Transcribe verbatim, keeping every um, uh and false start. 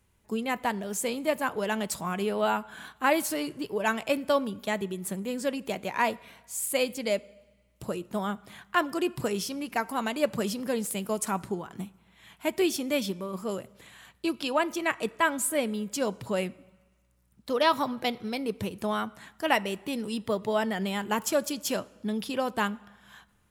规领蛋落生，你得知画人的材料啊，啊，所以你画人的演导物件伫面床顶，所以你定定爱洗即个被单。啊，毋过你被芯你甲看觅，你的被芯可能生菇炒铺完呢，迄对身体是无好诶。尤其阮即仔会当洗面照被，除了方便，毋免入被单，搁来袂顶有伊薄薄安尼啊，六尺七尺，两 kg 重。